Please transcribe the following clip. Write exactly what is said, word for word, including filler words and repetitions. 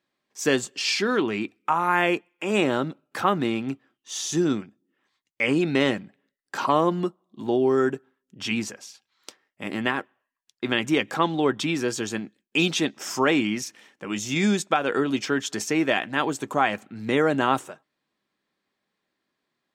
says, surely I am coming soon. Amen. Come, Lord Jesus. And, and that even idea, come, Lord Jesus, there's an ancient phrase that was used by the early church to say that, and that was the cry of Maranatha.